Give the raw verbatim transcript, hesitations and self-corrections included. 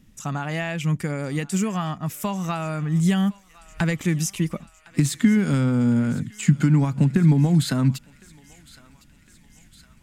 un mariage, donc il euh, y a toujours un, un fort euh, lien avec le biscuit, quoi. Est-ce que euh, tu peux nous raconter le moment où ça a un petit